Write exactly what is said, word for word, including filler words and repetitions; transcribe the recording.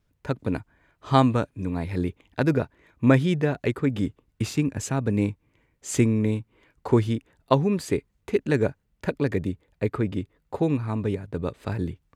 ꯊꯛꯄꯅ ꯍꯥꯝꯕ ꯅꯨꯡꯉꯥꯏꯍꯜꯂꯤ ꯑꯗꯨꯒ ꯃꯍꯤꯗ ꯑꯩꯈꯣꯏꯒꯤ ꯏꯁꯤꯡ ꯑꯁꯥꯕꯅꯦ ꯁꯤꯡꯅꯦ ꯈꯣꯏꯍꯤ ꯑꯍꯨꯝꯁꯦ ꯊꯤꯠꯂꯒ ꯊꯛꯂꯒꯗꯤ ꯑꯩꯈꯣꯏꯒꯤ ꯈꯣꯡ ꯍꯥꯝꯕ ꯌꯥꯗꯕ ꯐꯍꯜꯂꯤ꯫